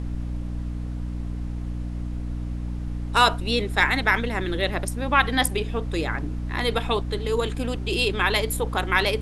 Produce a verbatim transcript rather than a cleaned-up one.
اه بينفع، انا بعملها من غيرها، بس في بعض الناس بيحطوا، يعني انا بحط اللي هو الكيلو دقيق، معلقه سكر، معلقه